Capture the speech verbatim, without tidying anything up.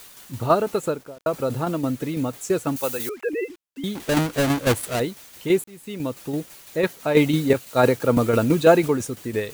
ಭಾರತ ಸರ್ಕಾರ ಪ್ರಧಾನಮಂತ್ರಿ ಮತ್ಸ್ಯ ಸಂಪದ ಯೋಜನೆ, P M M S I, K C C ಮತ್ತು ಎಫ್ ಐ ಡಿ ಎಫ್ ಕಾರ್ಯಕ್ರಮಗಳನ್ನು ಜಾರಿಗೊಳಿಸುತ್ತಿದೆ.